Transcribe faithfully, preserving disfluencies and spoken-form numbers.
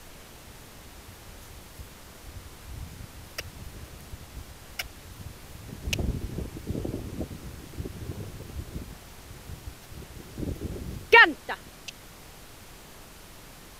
Canta!